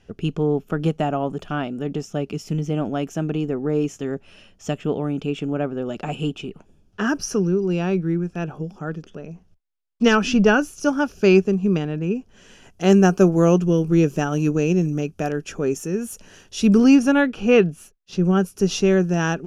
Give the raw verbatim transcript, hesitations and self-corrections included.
People forget that all the time. They're just like, as soon as they don't like somebody, their race, their sexual orientation, whatever, they're like, I hate you. Absolutely. I agree with that wholeheartedly. Now, she does still have faith in humanity and that the world will reevaluate and make better choices. She believes in our kids. She wants to share that